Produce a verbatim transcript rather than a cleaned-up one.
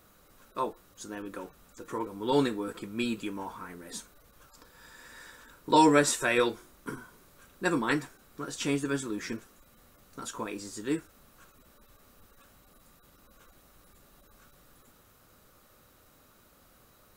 Oh, so there we go. The program will only work in medium or high res. Low res fail. Never mind. Let's change the resolution. That's quite easy to do.